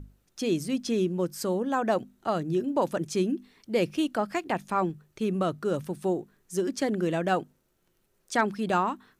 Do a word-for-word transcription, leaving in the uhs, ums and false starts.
Chỉ duy trì một số lao động ở những bộ phận chính để khi có khách đặt phòng thì mở cửa phục vụ, giữ chân người lao động. Trong khi đó,